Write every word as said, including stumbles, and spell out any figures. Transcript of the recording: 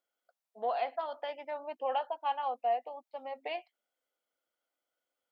वो ऐसा होता है कि जब हमें थोड़ा-सा खाना होता है तो उस समय पे